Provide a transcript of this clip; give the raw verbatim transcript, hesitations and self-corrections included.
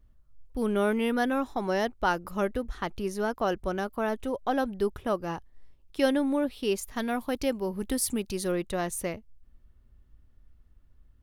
পুনৰ্নিৰ্মাণৰ সময়ত পাকঘৰটো ফাটি যোৱা কল্পনা কৰাটো অলপ দুখলগা কিয়নো মোৰ সেই স্থানৰ সৈতে বহুতো স্মৃতি জড়িত আছে।